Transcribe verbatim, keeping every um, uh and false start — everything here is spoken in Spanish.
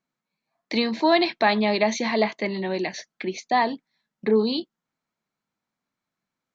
Triunfó en España gracias a las telenovelas "Cristal", "Rubí".